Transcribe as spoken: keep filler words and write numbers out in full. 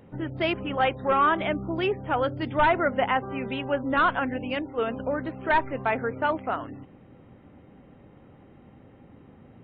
The safety lights were on, and police tell us the driver of the S U V was not under the influence or distracted by her cell phone.